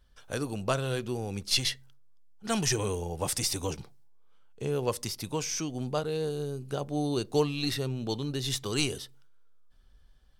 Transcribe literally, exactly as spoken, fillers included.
Δηλαδή του κουμπάρε, δηλαδή του Μιτσής, δεν μου είσαι ο βαφτιστικός μου. Ε, ο βαφτιστικός σου κουμπάρε κάπου εκόλλησε μποτούντες ιστορίες.